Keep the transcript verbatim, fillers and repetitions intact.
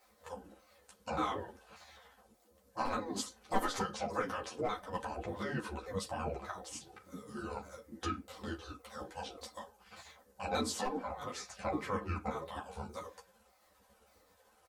Um, and obviously it's not very good to whack in a purple leaf with this by all accounts. You're deeply, deeply unpleasant to them. And then somehow managed to conjure a new band out of them that